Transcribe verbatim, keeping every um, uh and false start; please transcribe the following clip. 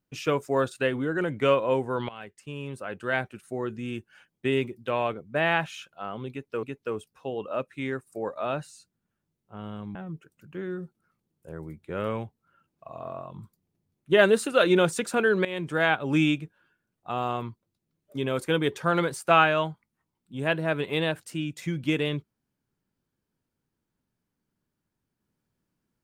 show for us today. We are going to go over my teams I drafted for the Big Dog Bash. Uh, let me get those, get those pulled up here for us. Um, there we go. Um, yeah, and this is a, you know, six hundred man draft league. Um, you know, it's going to be a tournament style. You had to have an N F T to get in.